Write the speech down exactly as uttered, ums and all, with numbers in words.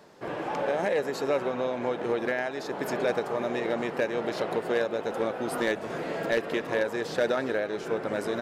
A helyezés az azt gondolom, hogy, hogy reális, egy picit lehetett volna még a méter jobb, és akkor följebb lehetett volna kúszni egy, egy-két helyezéssel, de annyira erős volt a mezőny.